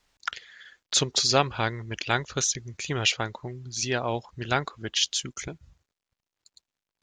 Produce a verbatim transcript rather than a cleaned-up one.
Zum Zusammenhang mit langfristigen Klimaschwankungen siehe auch Milanković-Zyklen.